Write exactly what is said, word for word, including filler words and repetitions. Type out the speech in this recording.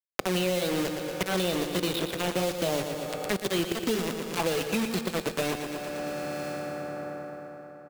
here in the county and the city of Chicago, so essentially this is how a huge system of events